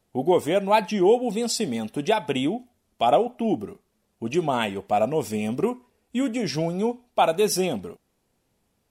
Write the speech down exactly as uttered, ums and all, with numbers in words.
o governo adiou o vencimento de abril para outubro, o de maio para novembro e o de junho para dezembro.